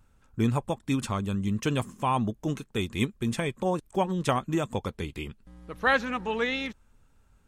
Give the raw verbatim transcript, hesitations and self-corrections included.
聯合國調查人員進入化武攻擊地點，並且係多轟炸呢一個嘅地點。